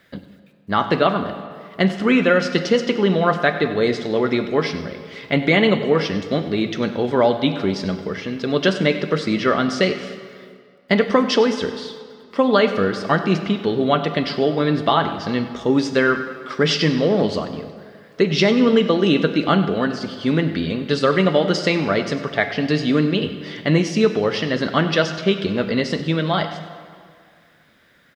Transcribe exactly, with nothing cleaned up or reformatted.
Not the government. And three, there are statistically more effective ways to lower the abortion rate, and banning abortions won't lead to an overall decrease in abortions and will just make the procedure unsafe. And to pro-choicers. Pro-lifers aren't these people who want to control women's bodies and impose their Christian morals on you. They genuinely believe that the unborn is a human being deserving of all the same rights and protections as you and me, and they see abortion as an unjust taking of innocent human life.